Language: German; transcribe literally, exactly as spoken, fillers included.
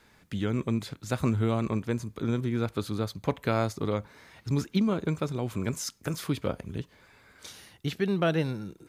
Bieren und Sachen hören und wenn es, wie gesagt, was du sagst, ein Podcast oder es muss immer irgendwas laufen. Ganz, ganz furchtbar eigentlich. Ich bin bei den